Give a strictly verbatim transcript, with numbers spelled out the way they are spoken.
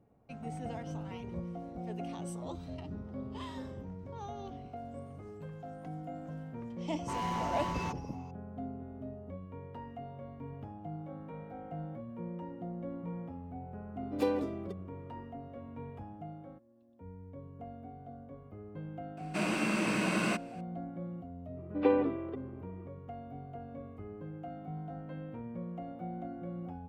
This is our sign for the castle. Oh.